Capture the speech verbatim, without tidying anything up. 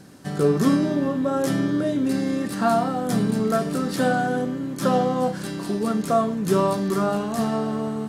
ก็รู้ว่ามันไม่มีทางและตัวฉันก็ควรต้องยอมรับ